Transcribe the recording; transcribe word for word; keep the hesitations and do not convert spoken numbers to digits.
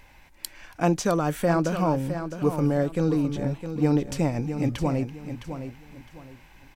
until I found Until a home found a with home American Legion, American Legion, Unit ten, in twenty.